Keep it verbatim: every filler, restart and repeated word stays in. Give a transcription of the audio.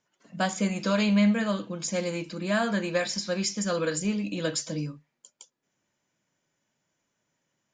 Va ser editora i membre del consell editorial de diverses revistes al Brasil i l'exterior.